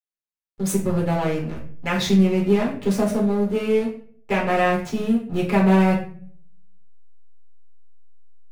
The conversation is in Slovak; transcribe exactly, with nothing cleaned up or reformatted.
Som si povedala jedno. Naši nevedia, čo sa so mnou deje, kamaráti, nekamaráti.